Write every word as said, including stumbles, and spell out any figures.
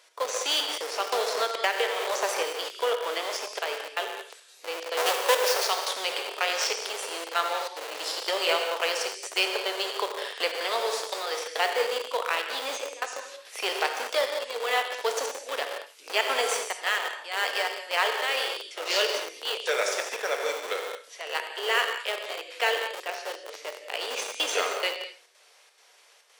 Così se usamos una terapia, nos vamos hacia el disco, lo ponemos intradital dentro del disco, pues usamos un equipo rayos X y entramos dirigidos, guiados por rayos X dentro del disco, le ponemos uno de citrate del disco. Ahí en ese caso, si el paciente tiene buena respuesta, se cura, ya no necesita nada, ya, ya de alta y se olvidó el sentido. O sea, la ciática la puede curar. O sea, la, la hernia discal en caso del tercer, ahí sí se puede.